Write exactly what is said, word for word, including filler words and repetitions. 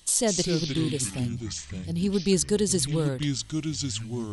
said that he would do this thing, and he would be as good as his word.